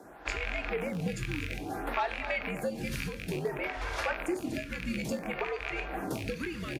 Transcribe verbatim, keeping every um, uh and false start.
खेलने के लिए मजबूर। हाल ही में डीजल के थोक मूल्य में पच्चीस रुपए प्रति लीटर की बढ़ोतरी दोहरी मांग